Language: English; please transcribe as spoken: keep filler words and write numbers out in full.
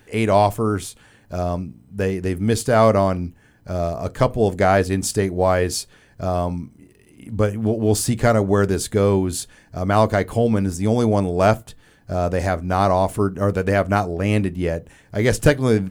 eight offers. Um, they, they've missed out on uh, a couple of guys in-state-wise, um, but we'll, we'll see kind of where this goes. Uh, Malachi Coleman is the only one left. Uh, they have not offered, or that they have not landed yet. I guess technically